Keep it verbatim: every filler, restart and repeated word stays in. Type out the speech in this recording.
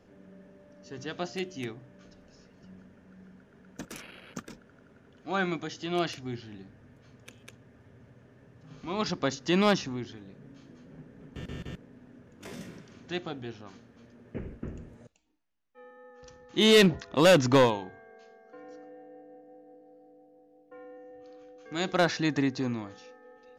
Все, тебя посветил. Ой, мы почти ночь выжили. Мы уже почти ночь выжили. Ты побежал. И let's go. Мы прошли третью ночь.